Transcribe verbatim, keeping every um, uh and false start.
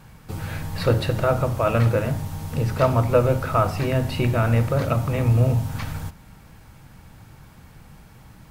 स्वच्छता का पालन करें। इसका मतलब है खांसी या छींक आने पर अपने मुंह